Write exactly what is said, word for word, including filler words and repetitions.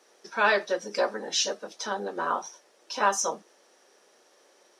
deprived of the governorship of Teignmouth Castle.